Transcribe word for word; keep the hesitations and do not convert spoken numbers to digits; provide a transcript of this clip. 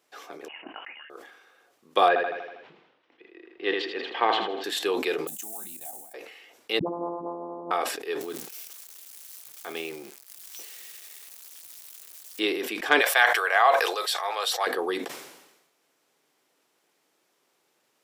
I mean, but it's, it's possible to still get a majority that way. And enough, it would, I mean, if you kind of factor it out, it looks almost like a re